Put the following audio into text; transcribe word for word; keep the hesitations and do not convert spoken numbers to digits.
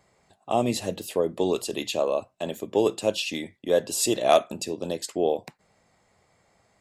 Armies had to throw bullets at each other, and if a bullet touched you, you had to sit out until the next war.